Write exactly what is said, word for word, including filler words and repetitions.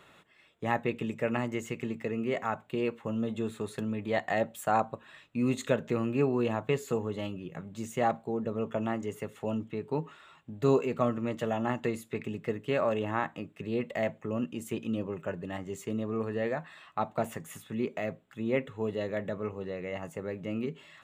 यहाँ पे क्लिक करना है। जैसे क्लिक करेंगे आपके फ़ोन में जो सोशल मीडिया ऐप्स आप यूज करते होंगे वो यहाँ पे शो हो जाएंगी। अब जिसे आपको डबल करना है, जैसे फ़ोनपे को दो अकाउंट में चलाना है तो इस पर क्लिक करके और यहाँ क्रिएट ऐप क्लोन इसे इनेबल कर देना है। जैसे इनेबल हो जाएगा आपका सक्सेसफुली ऐप क्रिएट हो जाएगा, डबल हो जाएगा। यहाँ से बैठ जाएंगे